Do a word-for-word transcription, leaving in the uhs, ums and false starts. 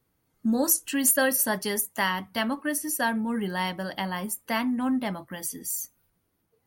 Most research suggests that democracies are more reliable allies than non-democracies.